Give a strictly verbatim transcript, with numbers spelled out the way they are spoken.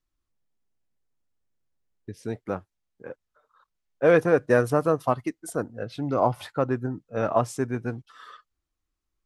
Kesinlikle. E, Evet evet, yani zaten fark ettiysen yani şimdi Afrika dedin, e, Asya dedin.